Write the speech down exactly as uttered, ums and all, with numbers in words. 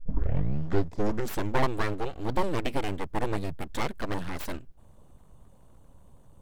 கோடி சம்பளம் வாங்கும் முதல் நடிகர் என்ற பெருமையை பெற்றார் கமல்ஹாசன்.